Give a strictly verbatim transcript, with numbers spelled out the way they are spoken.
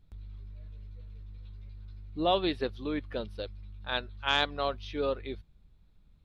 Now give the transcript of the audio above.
Love is a fluid concept, and I am not sure if